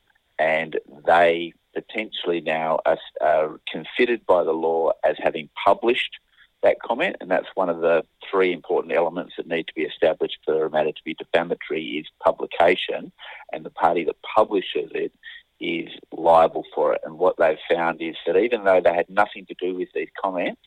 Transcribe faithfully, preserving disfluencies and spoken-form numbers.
and they potentially now are, are considered by the law as having published that comment, and that's one of the three important elements that need to be established for a matter to be defamatory is publication, and the party that publishes it is liable for it. And what they've found is that even though they had nothing to do with these comments,